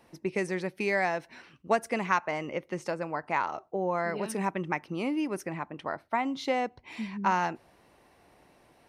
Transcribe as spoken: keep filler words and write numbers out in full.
because there's a fear of what's going to happen if this doesn't work out, or yeah. what's going to happen to my community, what's going to happen to our friendship. Mm-hmm. Um,